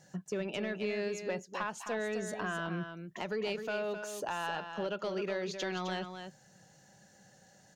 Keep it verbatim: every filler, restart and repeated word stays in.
doing interviews, doing interviews with, with pastors, pastors um, everyday, everyday folks, folks uh, political, political leaders, leaders, journalists. journalists.